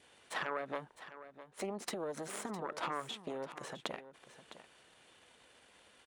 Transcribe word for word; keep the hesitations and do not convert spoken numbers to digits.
however, seems to us a somewhat harsh view of the subject.